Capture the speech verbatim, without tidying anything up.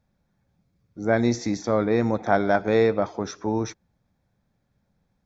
زنی سی ساله مطلقه و خوشپوش